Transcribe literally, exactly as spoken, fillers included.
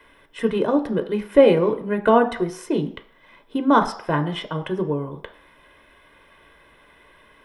Should he ultimately fail in regard to his seat, he must vanish out of the world.